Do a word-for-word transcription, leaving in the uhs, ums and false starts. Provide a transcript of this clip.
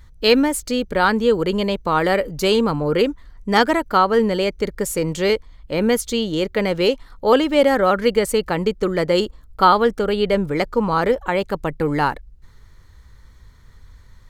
M S T பிராந்திய ஒருங்கிணைப்பாளர் Jaime Amorim, நகர காவல் நிலையத்திற்குச் சென்று, எம் எஸ் டி ஏற்கனவே ஒலிவேரா ராட்ரிகஸை கண்டித்துள்ளதை காவல்துறையிடம் விளக்குமாறு அழைக்கப்பட்டுள்ளார்.